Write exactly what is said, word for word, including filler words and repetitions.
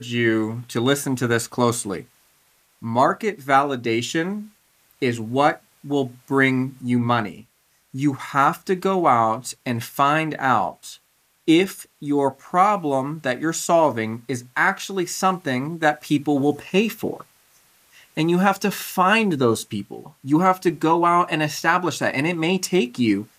you to listen to this closely. Market validation is what will bring you money. You have to go out and find out if your problem that you're solving is actually something that people will pay for. And you have to find those people. You have to go out and establish that. And it may take you